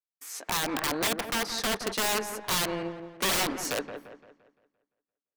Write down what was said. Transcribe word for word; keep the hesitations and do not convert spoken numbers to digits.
um, and labour force shortages and the answer